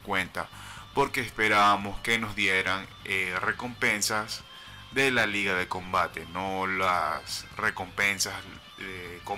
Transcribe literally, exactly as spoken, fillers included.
cuenta, porque esperábamos que nos dieran eh, recompensas de la liga de combate, no las recompensas eh, comunes